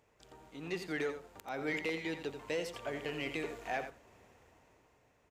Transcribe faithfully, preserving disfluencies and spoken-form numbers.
In this video, I will tell you the best alternative app